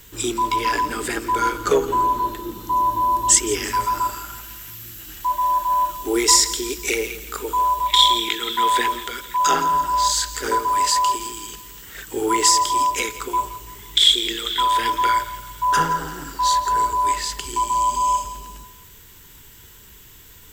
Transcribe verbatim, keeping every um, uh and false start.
India, November, Gold, Sierra, Whiskey, Echo, Kilo, November, Oscar, Whiskey, Whiskey, Echo, Kilo, November, Oscar, Whiskey.